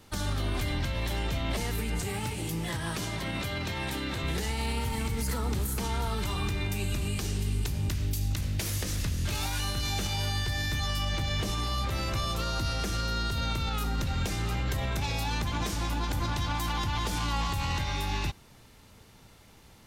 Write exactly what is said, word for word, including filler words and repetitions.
Every day now, the blame's gonna fall on me.